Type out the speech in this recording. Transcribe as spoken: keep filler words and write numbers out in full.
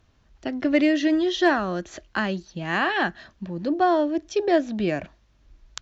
Так говори уже не жаловаться, а я буду баловать тебя, Сбер.